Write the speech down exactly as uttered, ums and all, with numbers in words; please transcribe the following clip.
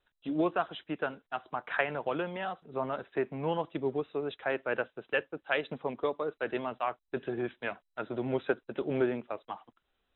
die Ursache spielt dann erstmal keine Rolle mehr, sondern es zählt nur noch die Bewusstlosigkeit, weil das das letzte Zeichen vom Körper ist, bei dem man sagt, bitte hilf mir. Also du musst jetzt bitte unbedingt was machen.